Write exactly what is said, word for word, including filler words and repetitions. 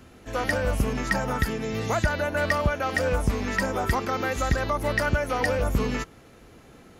Whether they never wear the face, fuck a nice and never fuck a nice away.